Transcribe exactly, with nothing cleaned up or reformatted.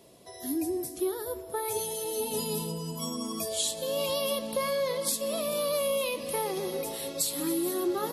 शीतल शीतल छाया